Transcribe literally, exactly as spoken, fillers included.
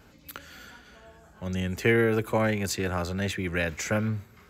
On the interior of the car, you can see it has a nice wee red trim